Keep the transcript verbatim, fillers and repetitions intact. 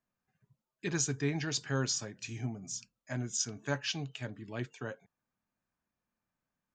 It is a dangerous parasite to humans, and its infection can be life-threatening.